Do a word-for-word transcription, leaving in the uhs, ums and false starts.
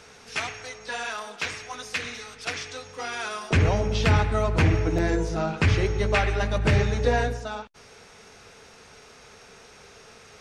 Drop it down, just wanna see you touch the ground. Don't be shy, girl, go bonanza. Shake your body like a belly dancer.